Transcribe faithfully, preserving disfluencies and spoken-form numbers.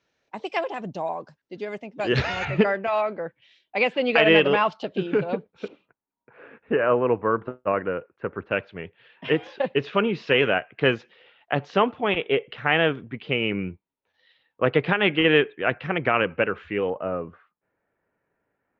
I think I would have a dog. Did you ever think about getting like a Yeah. guard dog? Or I guess then you I got did. another mouth to feed though. Yeah, a little burp dog to to protect me. It's it's funny you say that because at some point it kind of became like I kind of get it. I kind of got a better feel of